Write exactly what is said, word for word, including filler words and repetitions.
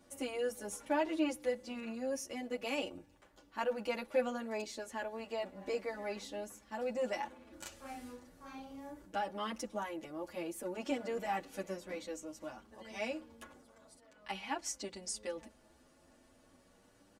To use the strategies that you use in the game. How do we get equivalent ratios? How do we get bigger ratios? How do we do that? By multiplying them. By multiplying them, okay. So we can do that for those ratios as well, okay? I help students build